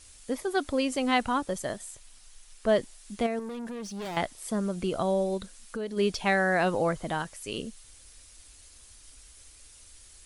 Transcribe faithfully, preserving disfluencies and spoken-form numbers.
This is a pleasing hypothesis, but there lingers yet some of the old, goodly terror of orthodoxy.